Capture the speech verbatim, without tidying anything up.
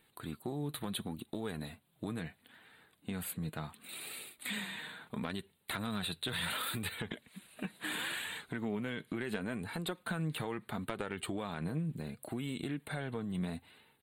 그리고 두 번째 곡이 오엔의 오늘 이었습니다. 많이 당황하셨죠, 여러분들? 그리고 오늘 의뢰자는 한적한 겨울 밤바다를 좋아하는 네, 구이일팔 번님의